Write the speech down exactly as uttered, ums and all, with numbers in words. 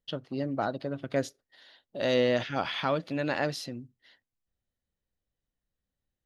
عشرة أيام بعد كده فكست. آه، ح- حاولت إن أنا أرسم.